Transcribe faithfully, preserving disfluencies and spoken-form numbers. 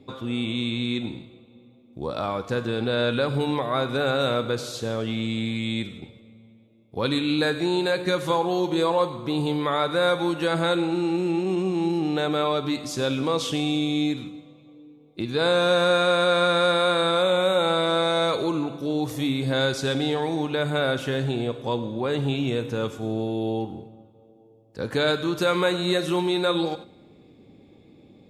طين وأعتدنا لهم عذاب السعير وللذين كفروا بربهم عذاب جهنم وبئس المصير إذا ألقوا فيها سمعوا لها شهيقا وهي تفور تكاد تميز من الغيظ